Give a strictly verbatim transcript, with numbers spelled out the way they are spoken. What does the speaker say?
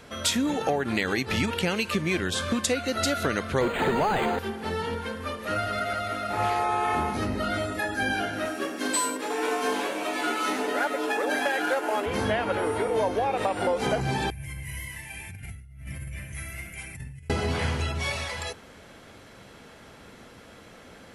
Two ordinary Butte County commuters who take a different approach to life. Traffic's really backed up on East Avenue due to a water buffalo.